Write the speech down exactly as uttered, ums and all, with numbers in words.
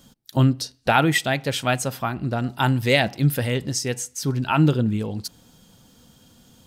Und dadurch steigt der Schweizer Franken dann an Wert im Verhältnis jetzt zu den anderen Währungen.